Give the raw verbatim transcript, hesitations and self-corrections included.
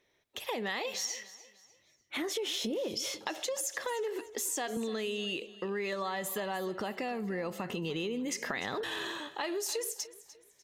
G'day, mate. How's your shit? I've just kind of suddenly realised that I look like a real fucking idiot in this crown. I was just